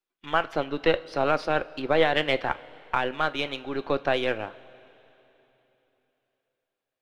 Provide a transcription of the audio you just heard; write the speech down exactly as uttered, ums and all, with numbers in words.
Martxan dute Salazar ibaiaren eta Almadien inguruko tailerra.